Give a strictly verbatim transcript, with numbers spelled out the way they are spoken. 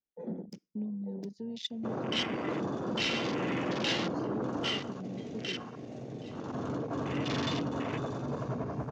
ni umuyobozi w'ishami ry'ubushakashatsi mu by'amategeko